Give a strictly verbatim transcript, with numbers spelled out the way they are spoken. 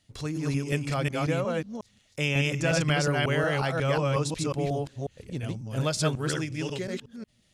completely incognito. And it doesn't matter where I go. Most people, you know, unless they're really looking,